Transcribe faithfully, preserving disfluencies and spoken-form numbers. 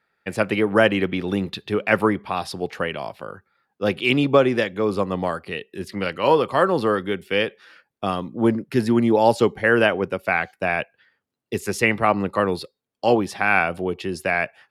and have to get ready to be linked to every possible trade offer. Like anybody that goes on the market, it's gonna be like, oh, the Cardinals are a good fit. Um, when because when you also pair that with the fact that it's the same problem the Cardinals always have, which is that